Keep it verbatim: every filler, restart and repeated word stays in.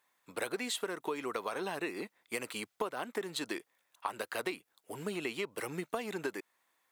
பிரகதீஸ்வரர் கோயிலோட வரலாறு எனக்கு இப்பதான் தெரிஞ்சது. அந்த கதை உண்மையிலேயே பிரமிப்பா இருந்தது.